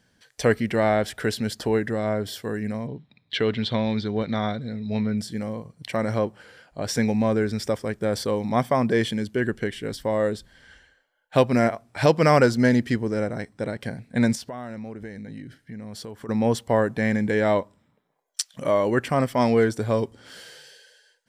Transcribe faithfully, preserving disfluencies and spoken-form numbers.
turkey drives, Christmas toy drives for, you know, children's homes and whatnot, and women's, you know, trying to help uh, single mothers and stuff like that. So my foundation is bigger picture as far as helping out, helping out as many people that I that I can, and inspiring and motivating the youth. You know, so for the most part, day in and day out, uh, we're trying to find ways to help